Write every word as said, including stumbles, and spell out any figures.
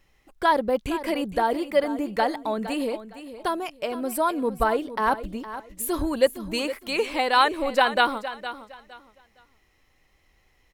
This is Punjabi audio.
ਘਰ ਬੈਠੇ ਖ਼ਰੀਦਦਾਰੀ ਕਰਨ ਦੀ ਗੱਲ ਆਉਂਦੀ ਹੈ ਤਾਂ ਮੈਂ ਐੱਮਾਜ਼ਾਨ ਮੋਬਾਈਲ ਐਪ ਦੀ ਸਹੂਲਤ ਦੇਖ ਕੇ ਹੈਰਾਨ ਹੋ ਜਾਂਦਾ ਹਾਂ।